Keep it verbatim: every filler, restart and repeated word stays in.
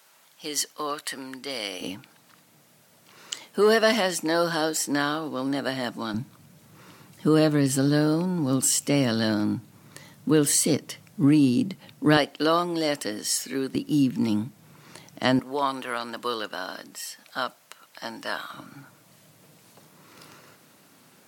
his autumn day. Whoever has no house now will never have one. Whoever is alone will stay alone, will sit, read, write long letters through the evening, and wander on the boulevards, up and down.